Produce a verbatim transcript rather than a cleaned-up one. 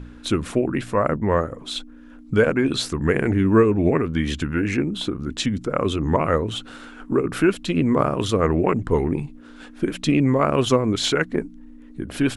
to forty-five miles. That is, the man who rode one of these divisions of the two thousand miles rode fifteen miles on one pony, fifteen miles on the second, and fifteen